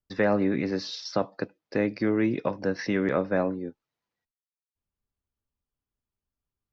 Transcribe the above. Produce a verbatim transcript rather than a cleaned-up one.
Value is a subcategory of the theory of value.